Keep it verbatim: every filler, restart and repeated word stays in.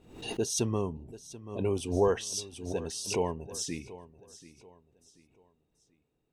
the Simoom, and it was worse than a storm at sea.